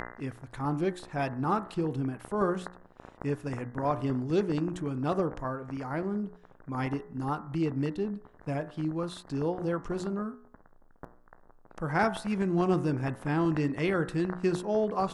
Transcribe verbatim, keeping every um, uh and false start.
If the convicts had not killed him at first, if they had brought him living to another part of the island, might it not be admitted that he was still their prisoner? Perhaps even one of them had found in Ayrton his old